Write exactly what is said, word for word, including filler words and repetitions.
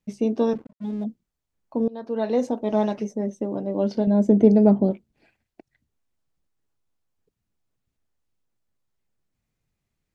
distinto de Panamá, con mi naturaleza peruana, quise decir, bueno, igual suena, se entiende mejor.